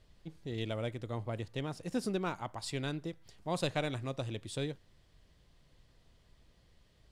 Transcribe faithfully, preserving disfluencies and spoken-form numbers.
Eh, la verdad que tocamos varios temas. Este es un tema apasionante. Vamos a dejar en las notas del episodio